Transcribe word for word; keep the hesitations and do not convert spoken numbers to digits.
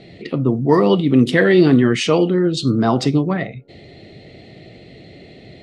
of the world you've been carrying on your shoulders melting away.